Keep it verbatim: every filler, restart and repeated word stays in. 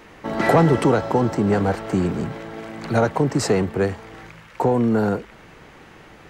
Quando tu racconti Mia Martini, la racconti sempre con